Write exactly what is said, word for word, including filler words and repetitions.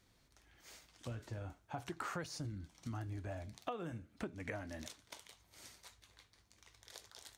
But uh, have to christen my new bag, other than putting the gun in it.